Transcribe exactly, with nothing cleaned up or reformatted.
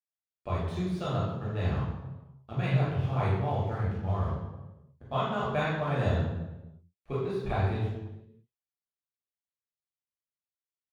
By two sunups from now. I may have to hide all during tomorrow. If I'm not back by then, put this package